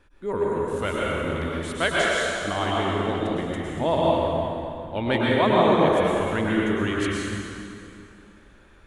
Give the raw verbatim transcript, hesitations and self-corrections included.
You're a good fellow in many respects, and I don't want to be too far. I'll make one more effort to bring you to reason.